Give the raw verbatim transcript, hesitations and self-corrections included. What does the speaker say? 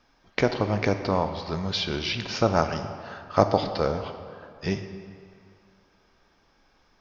quatre-vingt-quatorze de Monsieur Gilles Savary, rapporteur, et